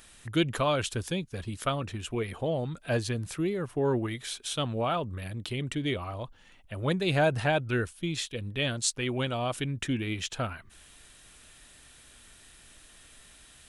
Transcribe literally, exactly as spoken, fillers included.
Good cause to think that he found his way home, as in three or four weeks some wild men came to the isle, and when they had had their feast and dance, they went off in two days' time.